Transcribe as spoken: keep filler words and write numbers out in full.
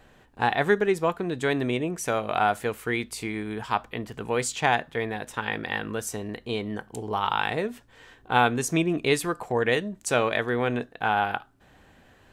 Uh, everybody's welcome to join the meeting, so uh, feel free to hop into the voice chat during that time and listen in live. Um, this meeting is recorded, so everyone uh,